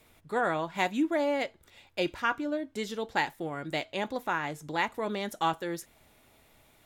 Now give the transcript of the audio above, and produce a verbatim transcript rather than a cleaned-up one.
Girl, have you read? A popular digital platform that amplifies Black romance authors